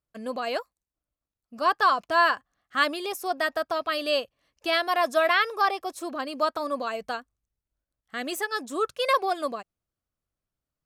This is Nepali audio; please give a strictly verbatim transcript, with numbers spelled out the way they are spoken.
भन्नुभयो? गत हप्ता हामीले सोध्दा त तपाईँले क्यामेरा जडान गरेको छु भनी बताउनुभयो त? हामीसँग झुट किन बोल्नुभयो?